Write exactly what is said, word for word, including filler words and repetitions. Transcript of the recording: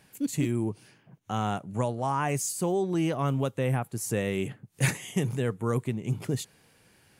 to uh, rely solely on what they have to say in their broken English.